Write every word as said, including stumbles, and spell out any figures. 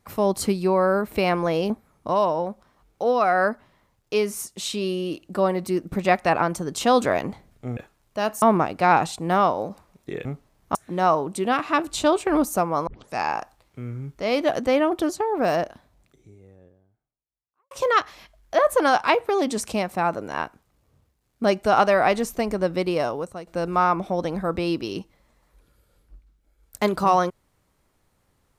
disrespectful to your family? Oh, or is she going to do project that onto the children? Mm. That's, oh my gosh, no. Yeah. No, do not have children with someone like that. Mm-hmm. They they don't deserve it. Yeah. I cannot, that's another, I really just can't fathom that. Like the other, I just think of the video with like the mom holding her baby and calling